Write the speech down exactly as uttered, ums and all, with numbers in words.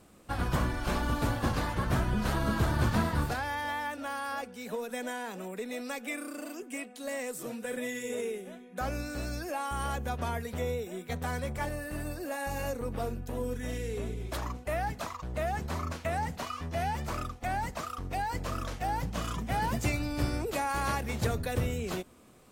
ಹೋದೆನಾ ನೋಡಿ ನಿನ್ನ ಗಿರ್ಗಿಟ್ಲೆ ಸುಂದರಿ ಡಲ್ಲಾದ ಬಾಳಿಗೆ ಈಗ ತಾನೆ ಕಲ್ಲರು ಬಂತೂರಿ ಚಿಂಗಾರಿ ಜೋಕರಿ